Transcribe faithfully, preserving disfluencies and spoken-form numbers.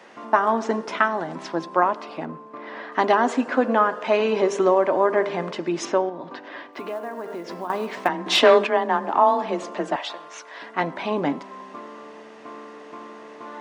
thousand talents was brought to him. And as he could not pay, his Lord ordered him to be sold, together with his wife and children and all his possessions, and payment